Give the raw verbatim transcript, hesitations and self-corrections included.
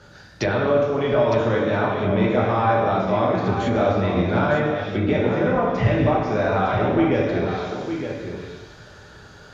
Down about twenty dollars right now. You make a high last August of two thousand eighty-nine. We get within about ten bucks of that high. What we get to? What we get to?